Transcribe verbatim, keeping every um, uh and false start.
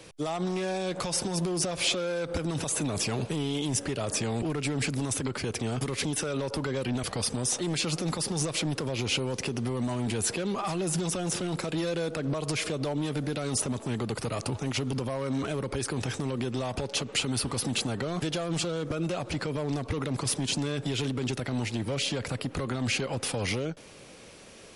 Dla mnie kosmos był zawsze pewną fascynacją i inspiracją. Urodziłem się dwunastego kwietnia w rocznicę lotu Gagarina w kosmos i myślę, że ten kosmos zawsze mi towarzyszył, od kiedy byłem małym dzieckiem, ale związałem swoją karierę tak bardzo świadomie, wybierając temat mojego doktoratu. Także budowałem europejską technologię dla potrzeb przemysłu kosmicznego. Wiedziałem, że będę aplikował na program kosmiczny, jeżeli będzie taka możliwość, jak taki program się otworzy.